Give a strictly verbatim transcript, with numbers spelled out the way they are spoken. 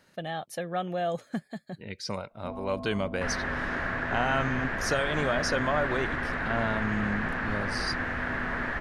and out. So run well. Excellent. Oh, well, I'll do my best. Um, so anyway, so my week um, was